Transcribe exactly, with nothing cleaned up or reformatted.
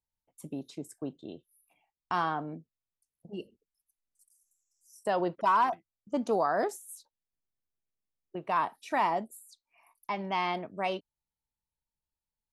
to be too squeaky. Um, we, so we've got the doors, we've got treads, and then right